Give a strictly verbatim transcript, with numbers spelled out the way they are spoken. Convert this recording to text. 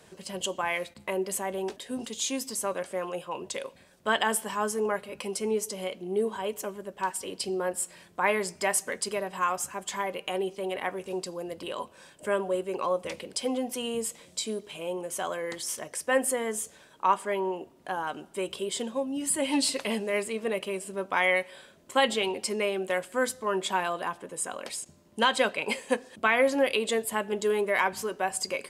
potential buyers and deciding whom to choose to sell their family home to. But as the housing market continues to hit new heights over the past eighteen months, buyers desperate to get a house have tried anything and everything to win the deal, from waiving all of their contingencies to paying the seller's expenses, offering um, vacation home usage, and there's even a case of a buyer pledging to name their firstborn child after the sellers. Not joking. Buyers and their agents have been doing their absolute best to get